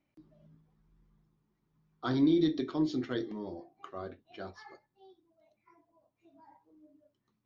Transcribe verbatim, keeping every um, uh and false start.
"I needed to concentrate more," cried Jasper.